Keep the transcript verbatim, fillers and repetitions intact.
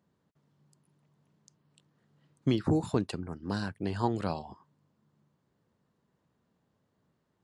มีผู้คนจำนวนมากในห้องรอ